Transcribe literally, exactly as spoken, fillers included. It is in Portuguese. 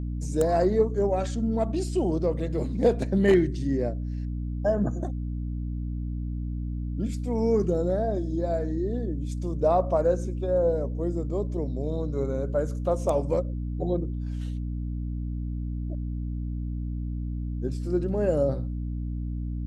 É, aí eu, eu acho um absurdo alguém dormir até meio-dia. É, mas estuda, né? E aí, estudar parece que é coisa do outro mundo, né? Parece que está salvando o mundo. Ele estuda de manhã.